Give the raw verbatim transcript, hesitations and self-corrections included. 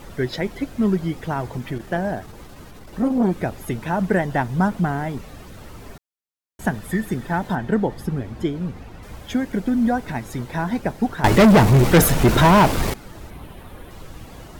โดยใช้เทคโนโลยีคลาวด์คอมพิวเตอร์ร่วมมือกับสินค้าแบรนด์ดังมากมายสั่งซื้อสินค้าผ่านระบบเสมือนจริงช่วยกระตุ้นยอดขายสินค้าให้กับผู้ขายได้อย่างมีประสิทธิภาพ